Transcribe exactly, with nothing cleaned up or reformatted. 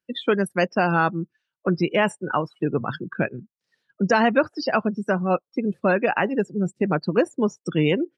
schönes Wetter haben und die ersten Ausflüge machen können. Und daher wird sich auch in dieser heutigen Folge einiges um das Thema Tourismus drehen,